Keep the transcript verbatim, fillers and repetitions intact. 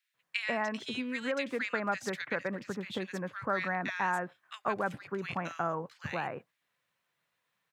And, and he, he really, really did frame up this trip and his participation in this program as a Web three point oh play.